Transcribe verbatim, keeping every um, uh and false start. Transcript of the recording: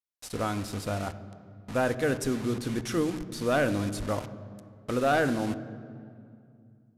restaurang som så här, verkar det too good to be true, så där är det nog inte så bra. Eller där är det någon